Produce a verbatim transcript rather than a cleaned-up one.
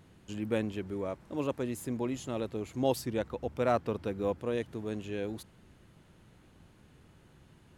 Jeżeli będzie była, no można powiedzieć symboliczna, ale to już Mosir jako operator tego projektu będzie